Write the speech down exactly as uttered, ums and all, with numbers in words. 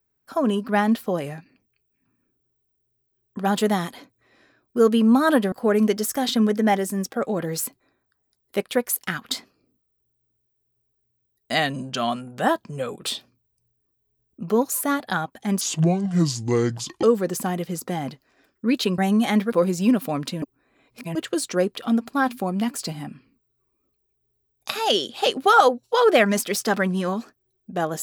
Coney Grand Foyer. Roger that. We'll be monitor recording the discussion with the medicines per orders. Victrix out. And on that note... Bull sat up and swung his legs over the side of his bed, reaching ring and for his uniform tunic, which was draped on the platform next to him. Hey, hey, whoa, whoa there, Mister Stubborn Mule, Bella